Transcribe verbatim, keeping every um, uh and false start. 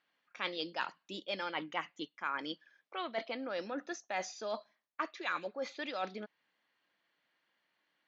cani e gatti e non a gatti e cani, proprio perché noi molto spesso attuiamo questo riordino